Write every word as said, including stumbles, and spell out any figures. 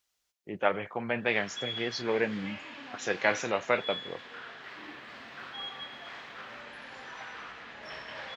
y tal vez con venta y ganancias y eso logren acercarse a la oferta, pero